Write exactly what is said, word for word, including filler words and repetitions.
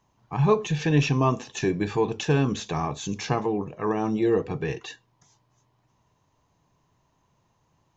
I hope to finish a month or two before the term starts and travel around Europe a bit.